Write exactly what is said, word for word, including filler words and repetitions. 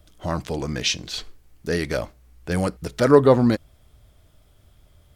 harmful emissions. There you go. They want the federal government